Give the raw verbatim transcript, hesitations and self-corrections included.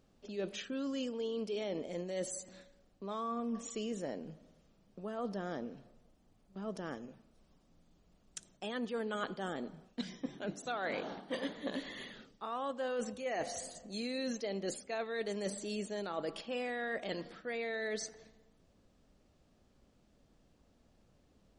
You have truly leaned in in this long season. Well done. Well done. And you're not done. I'm sorry. All those gifts used and discovered in this season, all the care and prayers,